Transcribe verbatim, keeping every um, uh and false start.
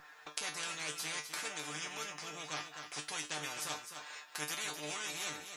캐드너즈의 큰 울림문 부호가 붙어있다면서 그들이 올 일